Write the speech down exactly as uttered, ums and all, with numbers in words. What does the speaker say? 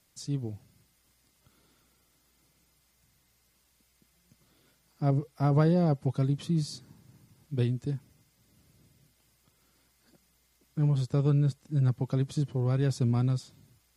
سيبه. Ah, vaya a Apocalipsis veinte. Hemos estado en, este, en Apocalipsis por varias semanas.